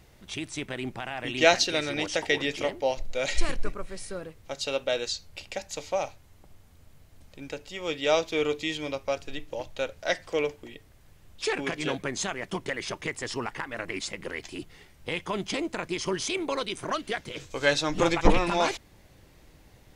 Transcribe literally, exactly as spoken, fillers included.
Esercizi per imparare. Mi piace la nanetta che è dietro a Potter. Certo, professore. Faccia da badass. Che cazzo fa? Tentativo di autoerotismo da parte di Potter. Eccolo qui. Cerca Scusa. di non pensare a tutte le sciocchezze sulla Camera dei Segreti e concentrati sul simbolo di fronte a te. Ok, sono un po' di problema nuovo.